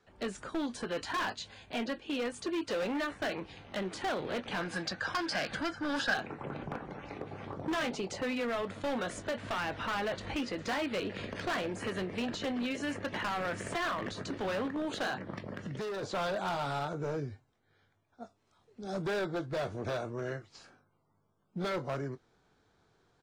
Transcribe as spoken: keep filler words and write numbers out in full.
is cool to the touch and appears to be doing nothing until it comes into contact with water. ninety-two-year-old former Spitfire pilot Peter Davey claims his invention uses the power of sound to boil water. D S I R, they, they're a bit baffled how it works. Nobody